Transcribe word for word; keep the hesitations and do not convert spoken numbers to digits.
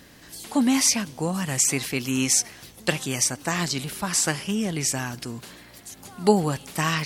Comece agora a ser feliz, para que essa tarde lhe faça realizado. Boa tarde.